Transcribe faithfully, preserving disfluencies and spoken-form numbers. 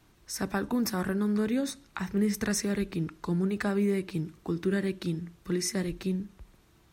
Zapalkuntza horren ondorioz, administrazioarekin, komunikabideekin, kulturarekin, poliziarekin...